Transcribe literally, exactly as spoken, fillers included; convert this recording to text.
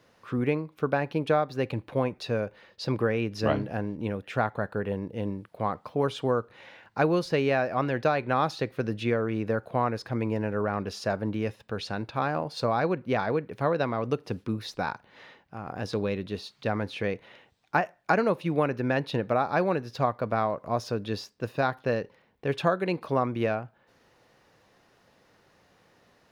recruiting for banking jobs. They can point to some grades and, right. and you know, track record in, in quant coursework. I will say, yeah, on their diagnostic for the G R E, their quant is coming in at around a seventieth percentile. So I would, yeah, I would, if I were them, I would look to boost that uh, as a way to just demonstrate. I, I don't know if you wanted to mention it, but I, I wanted to talk about also just the fact that they're targeting Columbia.